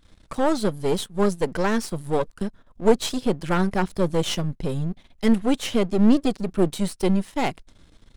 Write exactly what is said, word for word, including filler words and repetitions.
Cause of this was the glass of vodka which he had drunk after the champagne, and which had immediately produced an effect.